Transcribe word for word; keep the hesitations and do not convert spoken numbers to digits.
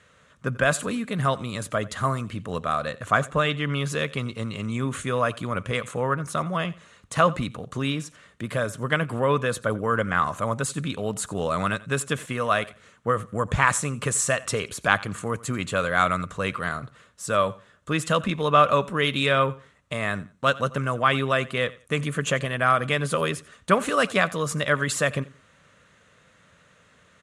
The best way you can help me is by telling people about it. If I've played your music and, and, and you feel like you want to pay it forward in some way, tell people, please, because we're going to grow this by word of mouth. I want this to be old school. I want it, this to feel like we're we're passing cassette tapes back and forth to each other out on the playground. So please tell people about Ope Radio and let, let them know why you like it. Thank you for checking it out. Again, as always, don't feel like you have to listen to every second